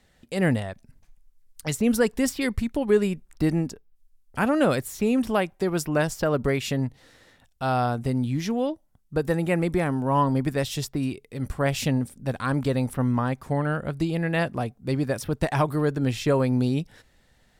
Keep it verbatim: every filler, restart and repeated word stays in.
internet, it seems like this year people really didn't, I don't know, it seemed like there was less celebration uh, than usual. But then again, maybe I'm wrong. Maybe that's just the impression that I'm getting from my corner of the internet. Like maybe that's what the algorithm is showing me.